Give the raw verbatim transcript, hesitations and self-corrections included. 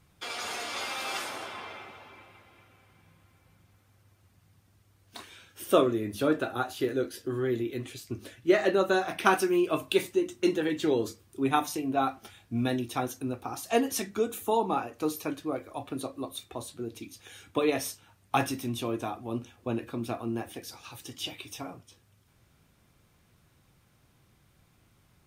Thoroughly enjoyed that, actually. It looks really interesting. Yet another Academy of Gifted Individuals. We have seen that many times in the past, and it's a good format. It does tend to work, it opens up lots of possibilities. But yes, I did enjoy that one. When it comes out on Netflix, I'll have to check it out.